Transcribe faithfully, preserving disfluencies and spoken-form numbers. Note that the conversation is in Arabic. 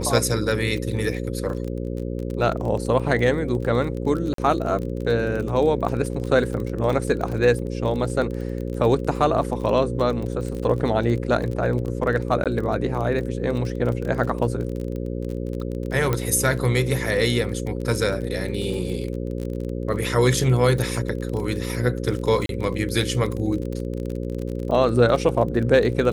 المسلسل ده بيقتلني ضحك بصراحة. لا هو الصراحة جامد، وكمان كل حلقة ب- اللي هو بأحداث مختلفة، مش اللي هو نفس الأحداث، مش هو مثلا فوتت حلقة فخلاص بقى المسلسل تراكم عليك، لا انت عادي ممكن تتفرج الحلقة اللي بعديها عادي، مفيش أي مشكلة، مفيش أي حاجة حصلت. ايوه بتحسها كوميديا حقيقية مش مبتذلة يعني، ما بيحاولش ان هو يضحكك، هو بيضحكك تلقائي، ما بيبذلش مجهود. اه زي أشرف عبد الباقي كده